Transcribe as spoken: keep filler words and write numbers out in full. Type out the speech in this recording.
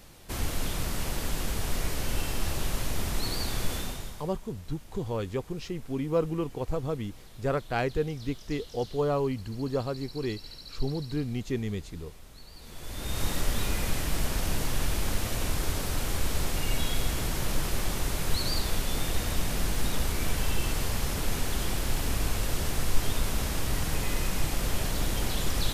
আমার খুব দুঃখ হয় যখন সেই পরিবারগুলোর কথা ভাবি যারা টাইটানিক দেখতে অপয়া ওই ডুবোজাহাজে করে সমুদ্রের নিচে নেমেছিল।